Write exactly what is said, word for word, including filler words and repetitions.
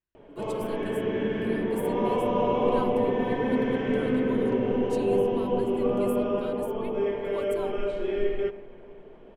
بہٕ چھُس أکِس گراكہٕ سٕندِس راتھٕے مۄلمت مقدارٕ وول چیز واپس دِنہٕ کِس امکانس پٮ۪ٹھ کھوژان۔